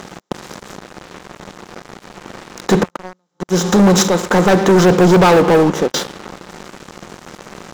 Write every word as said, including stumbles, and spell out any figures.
Ты будешь думать, что сказать, ты уже по ебалу получишь.